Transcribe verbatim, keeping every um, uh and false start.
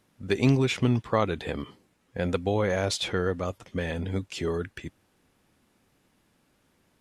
The Englishman prodded him, and the boy asked her about the man who cured people.